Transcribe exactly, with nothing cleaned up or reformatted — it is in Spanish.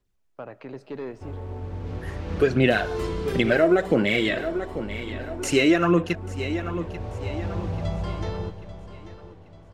¿Para qué les quiere decir? Pues mira, primero habla con ella. Primero habla con ella. Si ella no lo quiere, si ella no lo quiere, si ella no lo quiere.